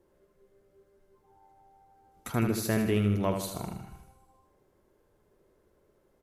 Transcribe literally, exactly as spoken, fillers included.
Condescending love song.